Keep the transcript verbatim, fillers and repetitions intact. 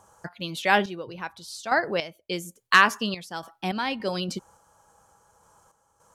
marketing strategy, what we have to start with is asking yourself, am I going to